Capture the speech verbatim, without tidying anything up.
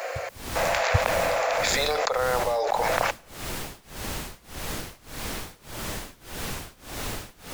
Фильм про рыбалку.